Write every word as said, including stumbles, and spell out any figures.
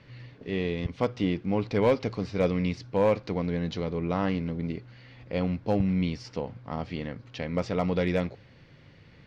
E infatti molte volte è considerato un e-sport quando viene giocato online, quindi è un po' un misto alla fine, cioè in base alla modalità in cui